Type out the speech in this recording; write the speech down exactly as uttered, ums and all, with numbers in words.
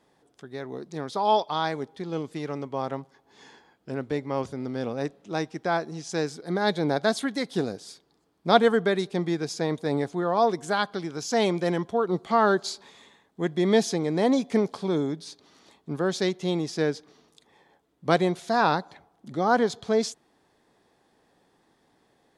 forget what, you know, it's all eye with two little feet on the bottom and a big mouth in the middle. It, like that, he says, imagine that. That's ridiculous. Not everybody can be the same thing. If we were all exactly the same, then important parts would be missing. And then he concludes, in verse eighteen, he says, but in fact, God has placed